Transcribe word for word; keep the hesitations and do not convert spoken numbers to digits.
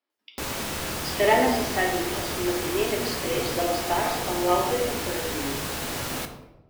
Serà necessari el sotmetiment exprés de les parts en laude comparatiu.